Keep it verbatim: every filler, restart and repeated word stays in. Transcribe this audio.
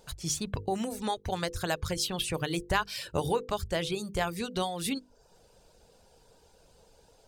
participe au mouvement pour mettre la pression sur l'État. Reportage et interview dans une